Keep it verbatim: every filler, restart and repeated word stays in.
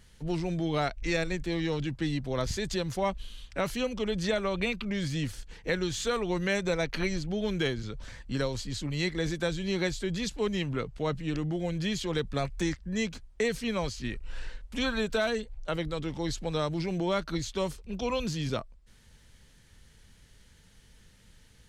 Bujumbura et à l'intérieur du pays pour la septième fois, affirme que le dialogue inclusif est le seul remède à la crise burundaise. Il a aussi souligné que les États-Unis restent disponibles pour appuyer le Burundi sur les plans techniques et financiers. Plus de détails avec notre correspondant à Bujumbura, Christophe Nkolonziza.